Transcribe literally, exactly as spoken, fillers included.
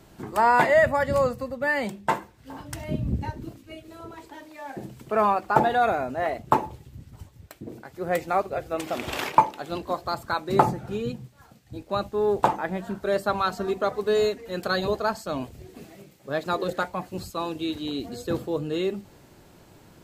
Lá, ei, Valdiloso, tudo bem? Tudo bem, tá tudo bem não, mas tá melhor. Pronto, tá melhorando, é. Aqui o Reginaldo ajudando também. Ajudando a cortar as cabeças aqui, enquanto a gente impressa a massa ali para poder entrar em outra ação. O Reginaldo está com a função de, de, de ser o forneiro.